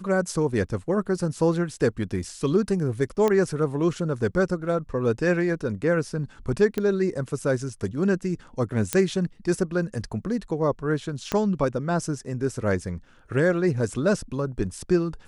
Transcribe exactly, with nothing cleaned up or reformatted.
Petrograd Soviet of Workers' and Soldiers' Deputies, saluting the victorious revolution of the Petrograd proletariat and garrison, particularly emphasizes the unity, organization, discipline, and complete cooperation shown by the masses in this rising. Rarely has less blood been spilled,